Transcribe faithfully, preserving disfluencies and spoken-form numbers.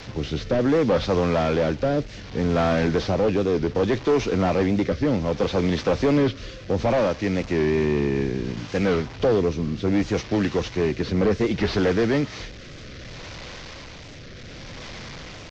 pues estable, basado en la lealtad, en la, el desarrollo de, de proyectos, en la reivindicación a otras administraciones. Ponferrada tiene que tener todos los servicios públicos que, que se merece y que se le deben.